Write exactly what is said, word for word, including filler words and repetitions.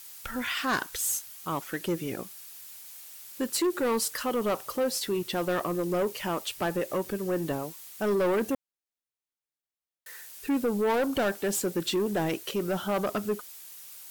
Perhaps I'll forgive you." The two girls cuddled up close to each other on the low couch by the open window and lowered their Through the warm darkness of the June night came the hum of the